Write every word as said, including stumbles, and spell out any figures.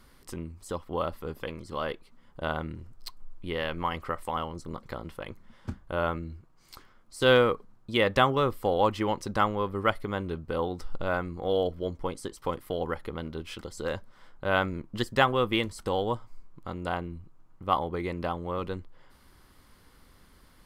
and self-worth for things like um, yeah, Minecraft files and that kind of thing. Um, so yeah, download Forge. You want to download the recommended build, um, or one point six point four recommended, should I say. Um, just download the installer, and then that'll begin downloading.